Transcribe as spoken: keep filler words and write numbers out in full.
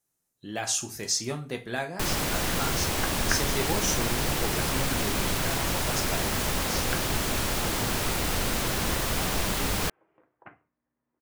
La sucesión de plagas, además, se cebó sobre una población delimitada por las carencias.